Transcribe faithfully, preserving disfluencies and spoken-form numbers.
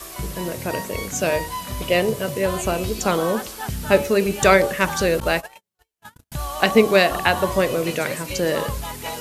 and that kind of thing. So again, at the other side of the tunnel, hopefully we don't have to, like, I think we're at the point where we don't have to